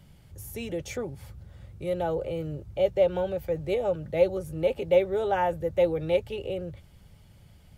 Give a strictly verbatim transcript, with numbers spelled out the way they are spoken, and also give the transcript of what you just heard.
see the truth, you know. And at that moment for them, they was naked. They realized that they were naked, and